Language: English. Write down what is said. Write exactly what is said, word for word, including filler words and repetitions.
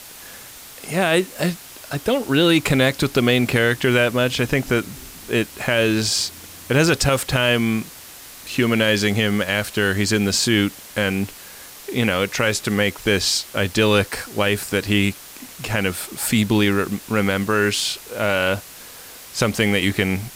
yeah, I, I I don't really connect with the main character that much. I think that it has it has a tough time humanizing him after he's in the suit, and you know, it tries to make this idyllic life that he kind of feebly re- remembers uh, something that you can